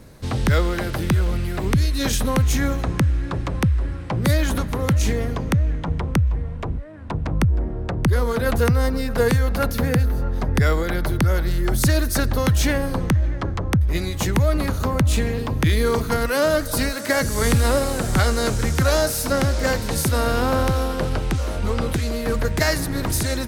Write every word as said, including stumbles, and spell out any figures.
Говорят, его не увидишь ночью. Между прочим, говорят, она не дает ответ. Говорят, удар ее сердце точит и ничего не хочет. Ее характер как война, она прекрасна как весна, но внутри нее как айсберг сердце.